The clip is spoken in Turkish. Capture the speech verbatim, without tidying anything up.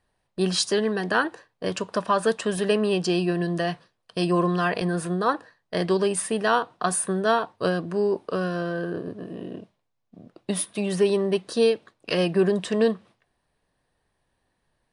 geliştirilmeden e, çok da fazla çözülemeyeceği yönünde e, yorumlar en azından. E, dolayısıyla aslında e, bu e, üst yüzeyindeki e, görüntünün